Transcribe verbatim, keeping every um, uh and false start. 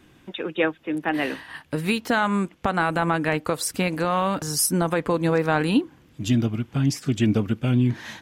udział w tym panelu. Witam pana Adama Gajkowskiego z Nowej Południowej Walii. Dzień dobry państwu, dzień dobry pani.